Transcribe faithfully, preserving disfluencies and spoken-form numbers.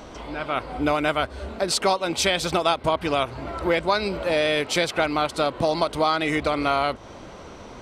Never, no, never. In Scotland, chess is not that popular. We had one uh, chess grandmaster, Paul Motwani, who done a